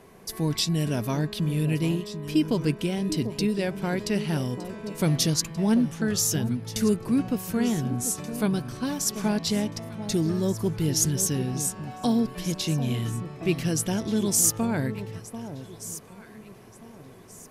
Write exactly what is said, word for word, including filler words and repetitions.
It's fortunate of our community, people began to do their part to help. From just one person to a group of friends, from a class project to local businesses, all pitching in because that little spark